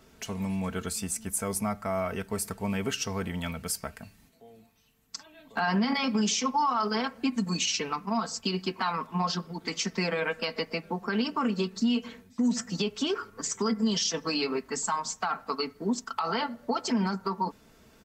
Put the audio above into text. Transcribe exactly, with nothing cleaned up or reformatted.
в Чорному морі російській, це ознака якогось такого найвищого рівня небезпеки? Не найвищого, але підвищеного, оскільки там може бути чотири ракети типу «Калібр», які, пуск яких складніше виявити, сам стартовий пуск, але потім наздогонити.